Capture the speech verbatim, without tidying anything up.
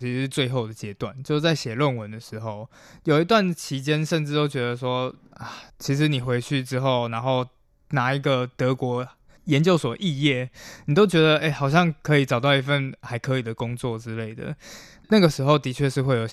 其实是最后的阶段，就是在写论文的时候，有一段期间甚至都觉得说啊，其实你回去之后，然后拿一个德国研究所肄业，你都觉得哎、欸，好像可以找到一份还可以的工作之类的。那个时候的确是会有